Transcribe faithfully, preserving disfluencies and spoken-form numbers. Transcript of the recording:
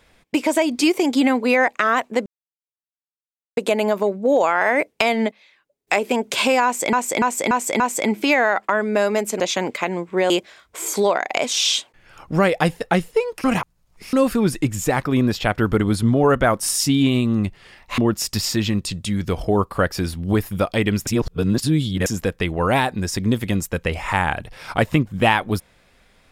Because I do think, you know, we're at the beginning of a war, and I think chaos and us and us and us and us and fear are moments in which can really flourish. Right. I th- I think, I don't know if it was exactly in this chapter, but it was more about seeing Mort's decision to do the Horcruxes with the items and the is that they were at and the significance that they had. I think that was